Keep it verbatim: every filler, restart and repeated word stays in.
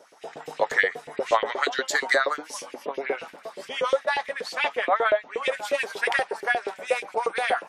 Okay, about one hundred ten gallons. Yeah. See, I'll be back in a second. All right. When you get a chance, check out this guy's V eight Corvair.